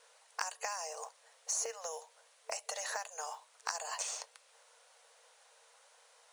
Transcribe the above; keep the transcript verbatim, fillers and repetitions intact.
Ar gael, sylw, edrych arno, arall.